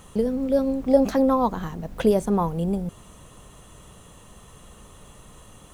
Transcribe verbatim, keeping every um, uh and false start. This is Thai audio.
เรื่องเรื่องเรื่องข้างนอกอะค่ะแบบเคลียร์สมองนิดนึง